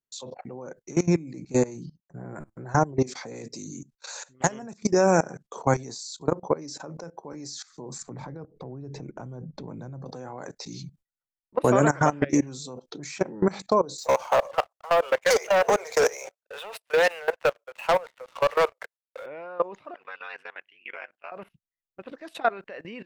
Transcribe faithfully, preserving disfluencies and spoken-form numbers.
الصبح اللي هو إيه اللي جاي؟ أنا أنا هاعمل إيه في حياتي؟ هل اللي إمم. أنا فيه ده كويس؟ ولو كويس هل ده كويس في في الحاجة الطويلة الأمد والّا أنا باضيّع وقتي؟ بُص والّا هاقول أنا لك على هاعمل إيه حاجة. بالضبط؟ مش محتار الصراحة. ه هاقول لك أنت قُل لي كده إيه؟ just لإن أنت بتحاول تتخرّج آآ واتخرّج بقى اللي هو زي ما تيجي بقى أنت عارف، ما تركزش على التقدير